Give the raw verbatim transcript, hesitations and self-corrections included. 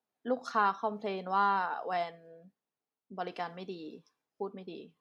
ลูกค้าคอมเพลนว่าแวนบริการไม่ดีพูดไม่ดี